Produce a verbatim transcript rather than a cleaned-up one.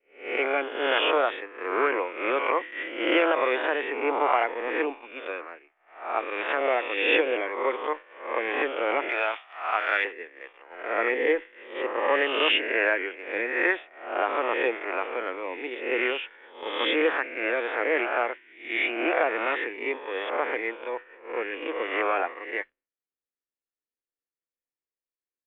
en unas horas entre vuelo y otro, quieren aprovechar ese tiempo para conocer un poquito de Madrid, aprovechando la conexión del aeropuerto con el centro de la ciudad a través del metro. Realmente se proponen dos itinerarios diferentes, la zona centro y la zona de nuevos ministerios, con posibles actividades a realizar, y se indica además el tiempo de desplazamiento con el que conlleva la propia